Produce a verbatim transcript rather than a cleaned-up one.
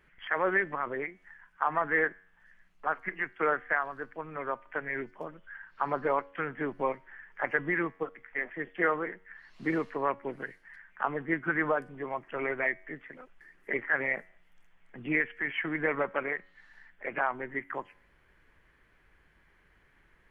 স্বাভাবিকভাবেই আমাদের মার্কিন যুক্তরাষ্ট্রে আমাদের পণ্য রপ্তানির উপর, আমাদের অর্থনীতির উপর একটা বিরূপ প্রতিক্রিয়া সৃষ্টি হবে, বিরূপ প্রভাব পড়বে। আমি দীর্ঘদিন বাণিজ্য মন্ত্রণালয়ের দায়িত্বে ছিল, এখানে জিএসপির সুবিধার ব্যাপারে এটা আমেরিকা